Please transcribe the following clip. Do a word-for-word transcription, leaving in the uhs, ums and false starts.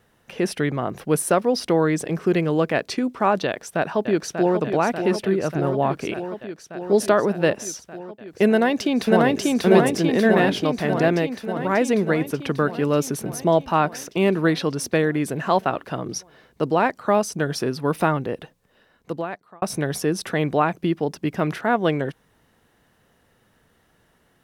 History Month with several stories, including a look at two projects that help you explore the Black history of Milwaukee. We'll start with this. In the nineteen twenties, amidst an international pandemic, rising rates of tuberculosis and smallpox, and racial disparities in health outcomes, the Black Cross Nurses were founded. The Black Cross Nurses train Black people to become traveling nurses